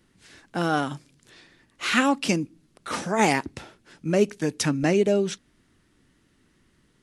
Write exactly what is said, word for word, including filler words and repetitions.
Uh, how can crap make the tomatoes